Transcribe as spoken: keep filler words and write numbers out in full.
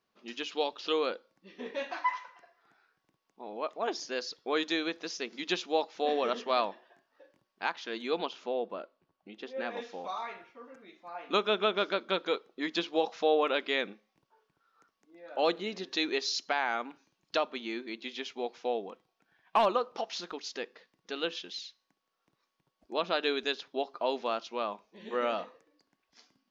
You just walk through it. Oh, what, what is this? What do you do with this thing? You just walk forward as well. Actually, you almost fall, but you just yeah, never it's fall. Fine. It's perfectly fine. Look, look, look, look, look, look, look. You just walk forward again. Yeah. All you need to do is spam W and you just walk forward. Oh, look, popsicle stick. Delicious. What I do with this, walk over as well. Bruh.